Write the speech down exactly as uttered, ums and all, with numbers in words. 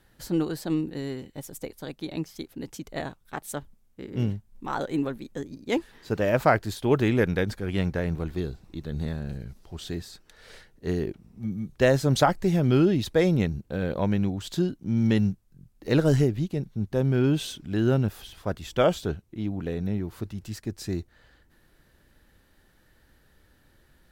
sådan noget, som øh, altså stats- og regeringscheferne tit er ret så øh, mm. meget involveret i. Ikke? Så der er faktisk store dele af den danske regering, der er involveret i den her øh, proces. Øh, der er som sagt det her møde i Spanien øh, om en uges tid, men allerede her i weekenden, der mødes lederne fra de største E U-lande jo, fordi de skal til